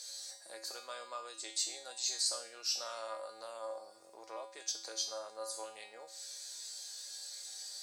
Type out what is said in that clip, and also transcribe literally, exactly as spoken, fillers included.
które mają małe dzieci, no dzisiaj są już na, na urlopie, czy też na, na zwolnieniu.